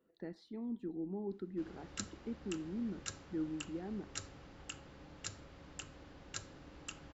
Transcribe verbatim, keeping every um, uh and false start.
Adaptation du roman autobiographique éponyme de William